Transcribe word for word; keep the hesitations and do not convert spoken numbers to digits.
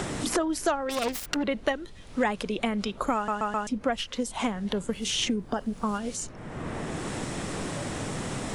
I'm so sorry I scooted them. Raggedy Andy cried. He brushed his hand over his shoe-button eyes.